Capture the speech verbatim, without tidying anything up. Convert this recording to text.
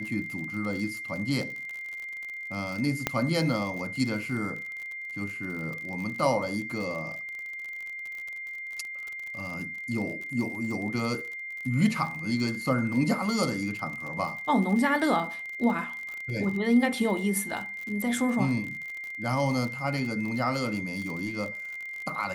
去组织了一次团建。呃，那次团建呢，我记得是，就是我们到了一个，呃，有有有着渔场的一个算是农家乐的一个场合吧。哦，农家乐，哇，我对，觉得应该挺有意思的，你再说说。嗯，然后呢，它这个农家乐里面有一个大的